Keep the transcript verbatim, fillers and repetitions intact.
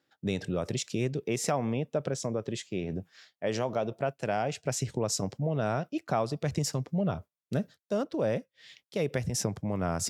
dentro do átrio esquerdo. Esse aumento da pressão do átrio esquerdo é jogado para trás para a circulação pulmonar e causa hipertensão pulmonar, né? Tanto é que a hipertensão pulmonar